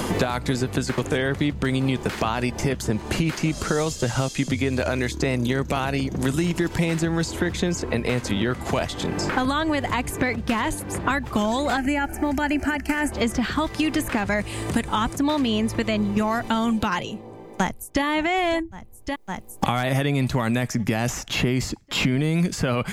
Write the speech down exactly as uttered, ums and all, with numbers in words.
Doctors of Physical Therapy, bringing you the body tips and P T pearls to help you begin to understand your body, relieve your pains and restrictions, and answer your questions. Along with expert guests, our goal of the Optimal Body Podcast is to help you discover what optimal means within your own body. Let's dive in. Let's dive. Let's. All right, heading into our next guest, Chase Chewning. So